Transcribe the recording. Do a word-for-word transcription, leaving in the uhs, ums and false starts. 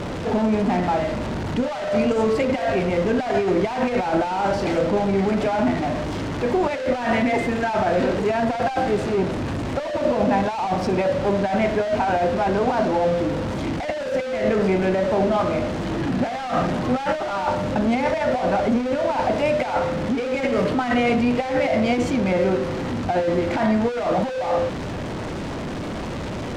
ခုံယူနိုင်ပါတယ်တို့ကဒီလိုစိတ်ဓာတ်တွေနဲ့လွတ်လပ်ရေးကိုရခဲ့ပါလားဆိုတော့ခုံယူဝင်ကြွားနိုင်တယ်တခုပဲဒီမှာနည်းနည်းစဉ်းစားပါလေဉာဏ်သာတာပစ္စည်းတော့ပုံနိုင်လောက်အောင်ဆိုတဲ့ပုံစံနဲ့ပြောထားတယ်ဒီမှာလုံးဝသဘောမတူအဲ့လိုစိတ်နဲ့လုပ်နေလို့လည်းပုံတော့မယ်ဒါကြောင့်ဒီမှာတော့အမြဲပဲပေါ့နော်အရင်ကအတိတ်ကရေးခဲ့လို့မှန်တယ်ဒီတိုင်းပဲအမြဲရှိမယ်လို့အဲခံယူလို့တော့မဟုတ်ပါဘူး